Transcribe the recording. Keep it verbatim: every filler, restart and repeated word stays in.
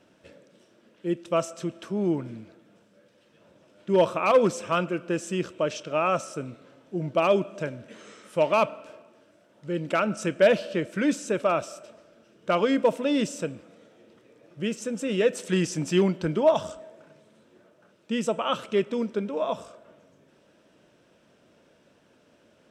etwas zu tun. Durchaus handelt es sich bei Straßen um Bauten vorab, wenn ganze Bäche, Flüsse fast, darüber fließen. Wissen Sie, jetzt fließen sie unten durch. Dieser Bach geht unten durch.